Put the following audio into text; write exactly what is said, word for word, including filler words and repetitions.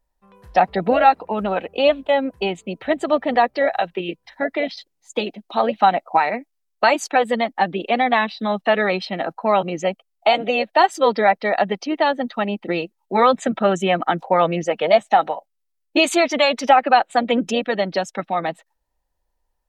Doctor Burak Onur Erdem is the principal conductor of the Turkish State Polyphonic Choir, vice president of the International Federation of Choral Music, and the festival director of the two thousand twenty-three World Symposium on Choral Music in Istanbul. He's here today to talk about something deeper than just performance.